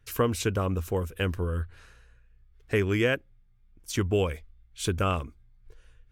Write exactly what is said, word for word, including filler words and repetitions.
from Shaddam the Fourth Emperor. Hey, Liette, it's your boy, Shaddam.